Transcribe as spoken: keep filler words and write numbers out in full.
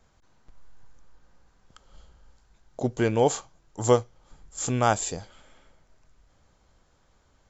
куплинов в фнафе